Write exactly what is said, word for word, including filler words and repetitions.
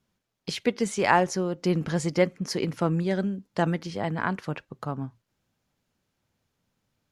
Ich bitte Sie also, den Präsidenten zu informieren, damit ich eine Antwort bekomme.